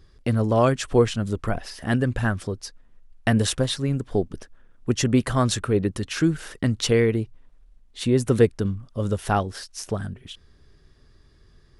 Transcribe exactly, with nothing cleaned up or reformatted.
in a large portion of the press and in pamphlets, and especially in the pulpit, which should be consecrated to truth and charity, she is the victim of the foulest slanders.